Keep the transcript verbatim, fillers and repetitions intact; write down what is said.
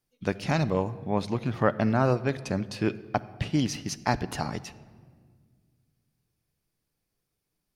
The cannibal was looking for another victim to appease his appetite.